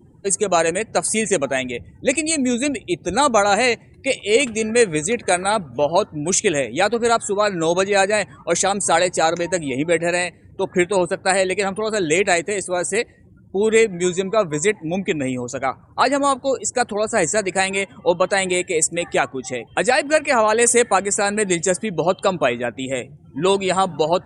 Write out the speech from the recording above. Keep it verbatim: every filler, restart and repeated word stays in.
इसके बारे में तफसील से बताएंगे। लेकिन ये म्यूज़ियम इतना बड़ा है कि एक दिन में विज़िट करना बहुत मुश्किल है। या तो फिर आप सुबह नौ बजे आ जाएं और शाम साढ़े चार बजे तक यहीं बैठे रहें तो फिर तो हो सकता है, लेकिन हम थोड़ा सा लेट आए थे, इस वजह से पूरे म्यूज़ियम का विज़िट मुमकिन नहीं हो सका। आज हम आपको इसका थोड़ा सा हिस्सा दिखाएंगे और बताएंगे कि इसमें क्या कुछ है। अजायब घर के हवाले से पाकिस्तान में दिलचस्पी बहुत कम पाई जाती है। लोग यहाँ बहुत